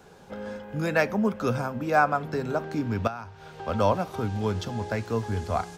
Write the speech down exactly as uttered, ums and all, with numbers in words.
Người này có một cửa hàng bia mang tên Lucky mười ba và đó là khởi nguồn cho một tay cơ huyền thoại.